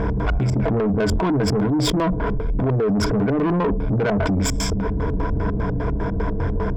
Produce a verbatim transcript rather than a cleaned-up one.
Y si cuentas con el servicio, puedes descargarlo gratis.